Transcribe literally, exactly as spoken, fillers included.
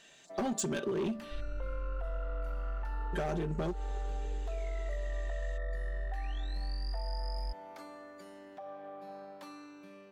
Ultimately, God invoked